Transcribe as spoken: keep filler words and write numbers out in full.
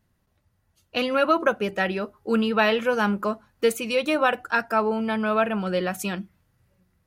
El nuevo propietario, Unibail-Rodamco, decidió llevar a cabo una nueva remodelación.